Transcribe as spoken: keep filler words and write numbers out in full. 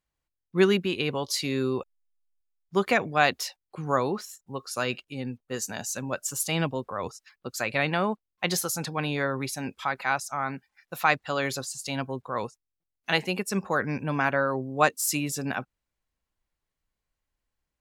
really be able to look at what growth looks like in business and what sustainable growth looks like. And I know I just listened to one of your recent podcasts on the five pillars of sustainable growth. And I think it's important, no matter what season of